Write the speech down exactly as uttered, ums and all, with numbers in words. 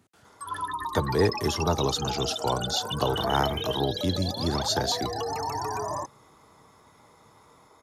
També és una de les majors fonts del rar rutili i del cesi.